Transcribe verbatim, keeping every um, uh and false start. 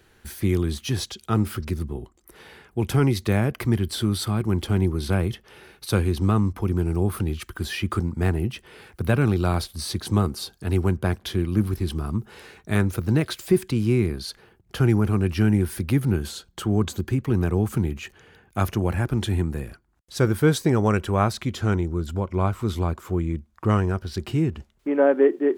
feel is just unforgivable. Well, Tony's dad committed suicide when Tony was eight, so his mum put him in an orphanage because she couldn't manage, but that only lasted six months, and he went back to live with his mum, and for the next fifty years, Tony went on a journey of forgiveness towards the people in that orphanage after what happened to him there. So the first thing I wanted to ask you, Tony, was what life was like for you growing up as a kid. You know, the, the,